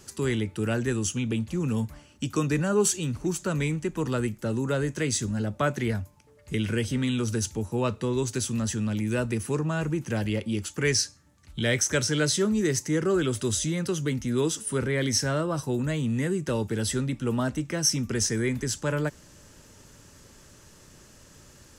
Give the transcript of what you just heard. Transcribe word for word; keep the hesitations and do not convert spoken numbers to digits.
acto electoral de dos mil veintiuno y condenados injustamente por la dictadura de traición a la patria. El régimen los despojó a todos de su nacionalidad de forma arbitraria y exprés. La excarcelación y destierro de los doscientos veintidós fue realizada bajo una inédita operación diplomática sin precedentes para la